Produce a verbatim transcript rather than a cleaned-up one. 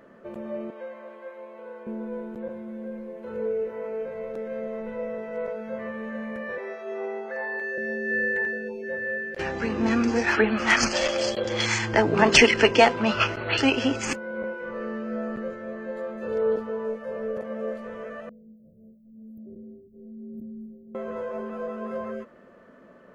Remember, remember, I want you to forget me, please.